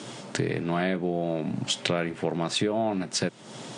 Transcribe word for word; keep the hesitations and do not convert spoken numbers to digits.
este, nuevo, mostrar información, etcétera.